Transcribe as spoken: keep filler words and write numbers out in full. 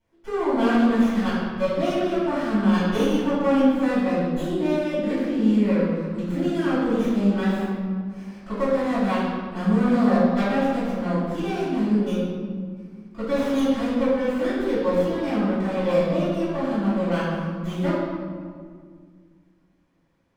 いちを回りました。The Fame Yokohama はちじゅうごてんなな いいね、good for you 三つみがお送りしています。ここからは守ろう私たちのきれいな海。今年開国さんじゅうごしゅうねんを迎える Fame Yokohama では持続